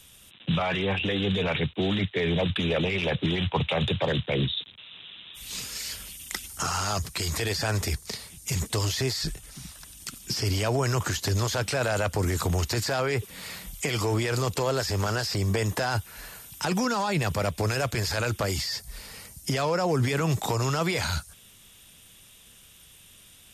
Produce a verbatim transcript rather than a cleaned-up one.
varias leyes de la República y de una actividad legislativa importante para el país. Ah, qué interesante. Entonces, sería bueno que usted nos aclarara, porque como usted sabe, el gobierno todas las semanas se inventa alguna vaina para poner a pensar al país. Y ahora volvieron con una vieja.